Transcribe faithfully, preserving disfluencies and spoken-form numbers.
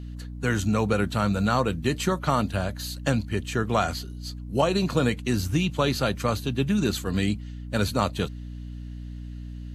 There's no better time than now to ditch your contacts and pitch your glasses. Whiting Clinic is the place I trusted to do this for me, and it's not just